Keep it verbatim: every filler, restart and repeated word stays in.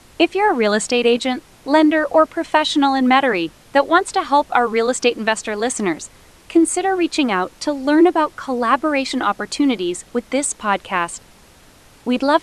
If you're a real estate agent, lender, or professional in Metairie that wants to help our real estate investor listeners, consider reaching out to learn about collaboration opportunities with this podcast. We'd love